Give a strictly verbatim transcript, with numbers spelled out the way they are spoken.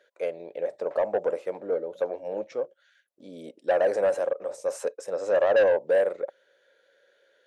en, en nuestro campo, por ejemplo, lo usamos mucho y la verdad que se nos hace, nos hace, se nos hace raro ver